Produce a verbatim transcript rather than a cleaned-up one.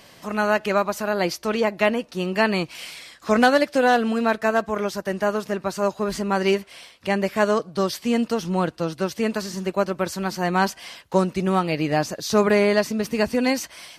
Jornada que va a pasar a la historia, gane quien gane. Jornada electoral muy marcada por los atentados del pasado jueves en Madrid, que han dejado doscientos muertos. doscientas sesenta y cuatro personas, además, continúan heridas. Sobre las investigaciones